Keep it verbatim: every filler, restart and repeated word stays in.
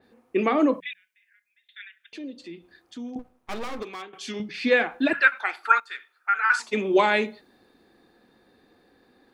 In my own opinion, they have missed an opportunity to allow the man to share. Let them confront him and ask him why